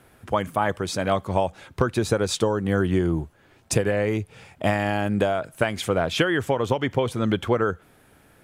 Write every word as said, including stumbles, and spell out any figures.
point five percent alcohol purchased at a store near you today. And uh, thanks for that. Share your photos. I'll be posting them to Twitter